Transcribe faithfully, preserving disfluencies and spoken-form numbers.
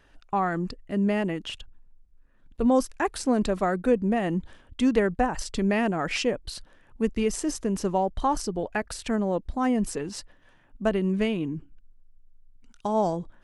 armed, and managed. The most excellent of our good men do their best to man our ships, with the assistance of all possible external appliances, but in vain. All,